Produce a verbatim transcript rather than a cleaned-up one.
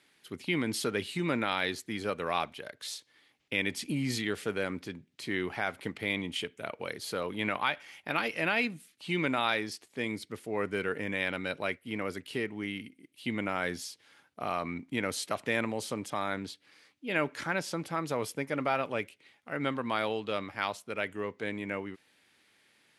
with humans, so they humanize these other objects, and it's easier for them to to have companionship that way. So, you know, I and I and I've humanized things before that are inanimate. Like, you know, as a kid, we humanize, um, you know, stuffed animals sometimes. You know, kind of sometimes I was thinking about it. Like, I remember my old um, house that I grew up in. You know, we